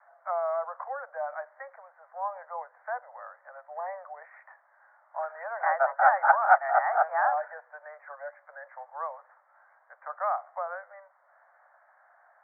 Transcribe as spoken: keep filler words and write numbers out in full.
uh, I recorded that, I think it was as long ago as February, and it languished on the internet. As it does, the internet, and yeah. uh, I guess the nature of exponential growth, it took off. But I mean,